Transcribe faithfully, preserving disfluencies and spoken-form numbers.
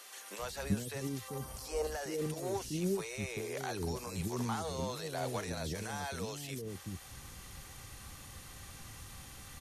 ¿No ha sabido usted quién la detuvo? Si fue algún uniformado de la Guardia Nacional o si...